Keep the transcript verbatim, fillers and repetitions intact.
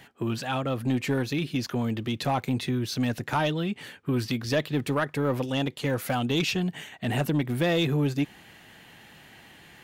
who's out of New Jersey. He's going to be talking to Samantha Kiley, who's the executive director of Atlantic Care Foundation, and Heather McVeigh, who is the